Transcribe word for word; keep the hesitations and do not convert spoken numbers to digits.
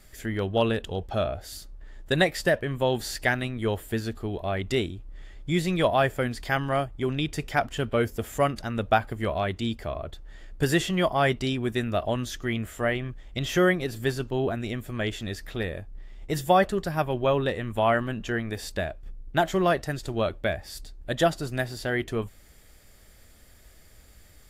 through your wallet or purse. The next step involves scanning your physical I D. Using your iPhone's camera, you'll need to capture both the front and the back of your I D card. Position your I D within the on-screen frame, ensuring it's visible and the information is clear. It's vital to have a well-lit environment during this step. Natural light tends to work best. Adjust as necessary to avoid